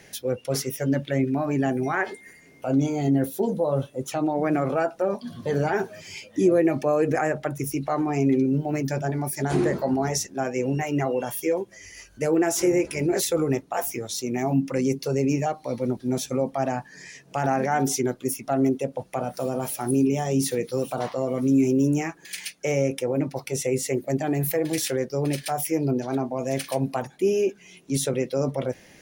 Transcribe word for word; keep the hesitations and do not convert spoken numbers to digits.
Su exposición de Playmobil anual, también en el fútbol echamos buenos ratos, ¿verdad? Y bueno, pues hoy participamos en un momento tan emocionante como es la de una inauguración de una sede que no es solo un espacio, sino es un proyecto de vida, pues bueno, no solo para, para Argan, sino principalmente pues para todas las familias y sobre todo para todos los niños y niñas eh, que bueno, pues que se, se encuentran enfermos, y sobre todo un espacio en donde van a poder compartir y sobre todo pues